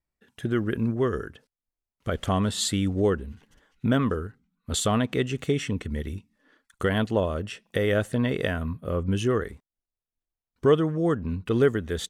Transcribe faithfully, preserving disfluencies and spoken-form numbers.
to the Written Word by Thomas C. Warden, Member, Masonic Education Committee, Grand Lodge, A F N A M of Missouri. Brother Warden delivered this